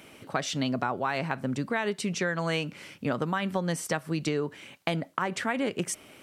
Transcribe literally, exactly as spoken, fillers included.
questioning about why I have them do gratitude journaling, you know, the mindfulness stuff we do. And I try to explain